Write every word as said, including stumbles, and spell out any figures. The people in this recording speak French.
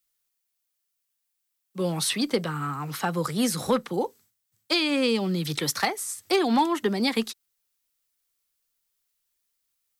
Bon, ensuite, eh ben, on favorise repos, et on évite le stress, et on mange de manière équilibrée.